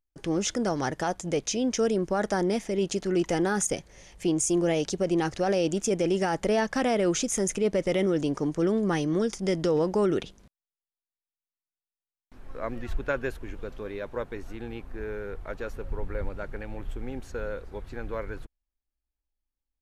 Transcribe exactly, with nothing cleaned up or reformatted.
atunci când au marcat de cinci ori în poarta nefericitului Tănase, fiind singura echipă din actuala ediție de Liga a treia care a reușit să înscrie pe terenul din Câmpul Lung mai mult de două goluri. Am discutat des cu jucătorii, aproape zilnic, această problemă. Dacă ne mulțumim să obținem doar rezultate,